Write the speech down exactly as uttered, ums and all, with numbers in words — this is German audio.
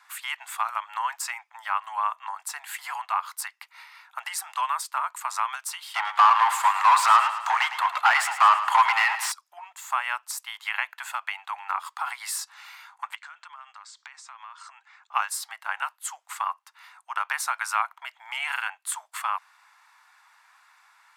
Auf jeden Fall am neunzehnten Januar neunzehnhundertvierundachtzig. An diesem Donnerstag versammelt sich im Bahnhof von Lausanne Polit- und Eisenbahnprominenz und feiert die direkte Verbindung nach Paris. Und wie könnte man das besser machen als mit einer Zugfahrt? Oder besser gesagt mit mehreren Zugfahrten.